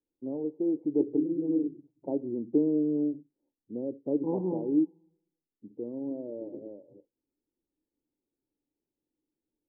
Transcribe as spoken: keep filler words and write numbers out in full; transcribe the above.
Não, você se deprime, cai desempenho, né? Pede para uhum. sair. Então, é,